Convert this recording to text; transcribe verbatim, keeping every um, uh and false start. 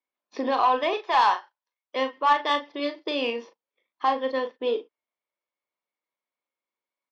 Sooner or later, they'll find that three thieves have gone to the meet.